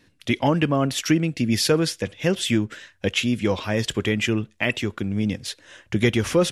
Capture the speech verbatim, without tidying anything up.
the on-demand streaming T V service that helps you achieve your highest potential at your convenience. To get your first